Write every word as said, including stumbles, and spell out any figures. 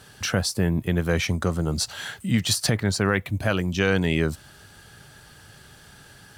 interest in innovation governance. You've just taken us a very compelling journey of